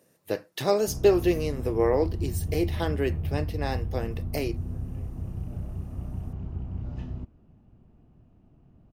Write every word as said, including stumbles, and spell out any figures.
The tallest building in the world is eight hundred twenty-nine point eight